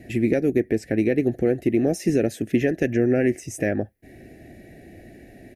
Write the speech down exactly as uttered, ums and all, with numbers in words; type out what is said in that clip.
Ha specificato che per scaricare i componenti rimossi sarà sufficiente aggiornare il sistema.